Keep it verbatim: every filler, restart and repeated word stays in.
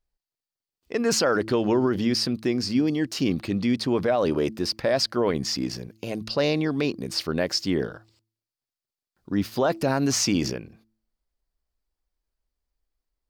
In this article, we'll review some things you and your team can do to evaluate this past growing season and plan your maintenance for next year. Reflect on the season.